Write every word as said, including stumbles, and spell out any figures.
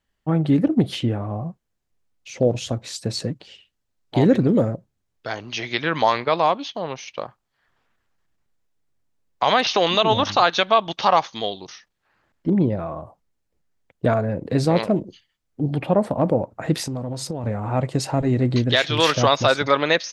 An gelir mi ki ya? Sorsak istesek. Gelir Abi değil mi? bence gelir, mangal abi sonuçta. Ama işte onlar Değil mi olursa ya? acaba bu taraf mı olur? Değil mi ya? Yani e Hı. zaten bu tarafa abi hepsinin arabası var ya. Herkes her yere gelir Gerçi şimdi doğru, şey şu an yapmasın. saydıklarımın hepsi